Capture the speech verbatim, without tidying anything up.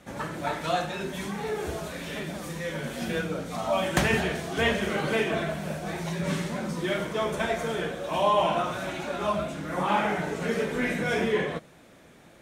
My God, did it you? Oh, he's a legend, legend, legend. You have your tax on it? Oh. There's a priest right here.